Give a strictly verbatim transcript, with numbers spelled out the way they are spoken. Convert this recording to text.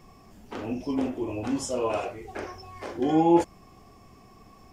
ngomkhulunkulu ngomusa wakhe